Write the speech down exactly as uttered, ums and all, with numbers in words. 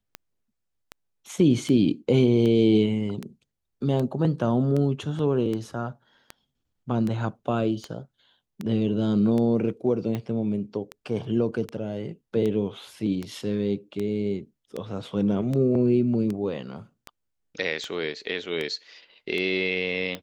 Sí, sí, eh, me han comentado mucho sobre esa bandeja paisa. De verdad no recuerdo en este momento qué es lo que trae, pero sí se ve que, o sea, suena muy, muy bueno. Eso es, eso es.